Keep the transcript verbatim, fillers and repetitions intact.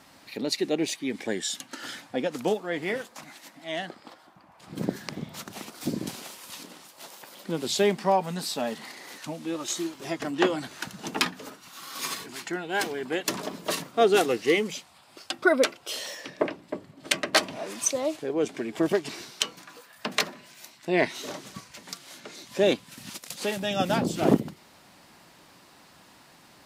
Okay, let's get the other ski in place. I got the bolt right here, and I have the same problem on this side. I won't be able to see what the heck I'm doing. If I turn it that way a bit. How's that look, James? Perfect, I would say. It was pretty perfect. There. Okay, same thing on that side.